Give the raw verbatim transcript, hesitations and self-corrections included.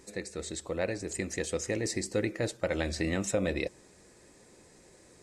Textos escolares de Ciencias Sociales e Históricas para la enseñanza media.